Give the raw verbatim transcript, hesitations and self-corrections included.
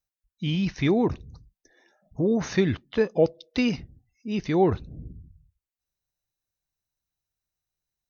i fjor. Hun fylte åtti i fjor.